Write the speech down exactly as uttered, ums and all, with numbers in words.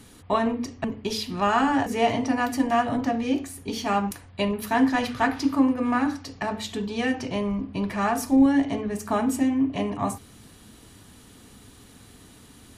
Und ich war sehr international unterwegs. Ich habe in Frankreich Praktikum gemacht, habe studiert in, in Karlsruhe, in Wisconsin, in Ost